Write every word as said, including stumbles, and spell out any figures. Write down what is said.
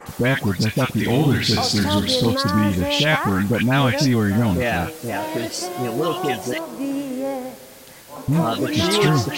backwards. I thought the older sisters were supposed to be the chaperone, but now I see where you're going. Yeah, yeah, because, you know, little kids... Uh, but she was,